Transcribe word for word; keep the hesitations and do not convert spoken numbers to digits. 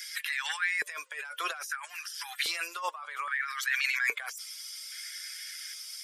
Que hoy temperaturas aún subiendo, va a haber nueve grados de mínima en casa.